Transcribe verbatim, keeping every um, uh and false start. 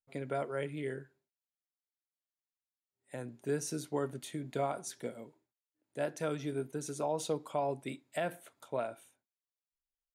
talking about right here. And this is where the two dots go. That tells you that this is also called the F clef.